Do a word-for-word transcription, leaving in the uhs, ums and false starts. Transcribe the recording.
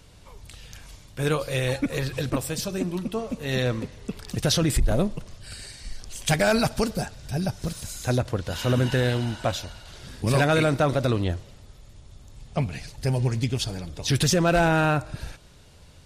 Pedro, eh, el, el proceso de indulto eh, ¿está solicitado? Está quedando en las puertas, está en las puertas. Está en las puertas, solamente un paso. Bueno, ¿se le han adelantado en Cataluña? Hombre, tema político se adelantó. Si usted se llamara